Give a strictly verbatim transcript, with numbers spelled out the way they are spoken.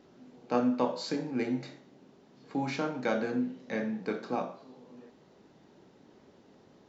Tan Tock Seng LINK Fu Shan Garden and The Club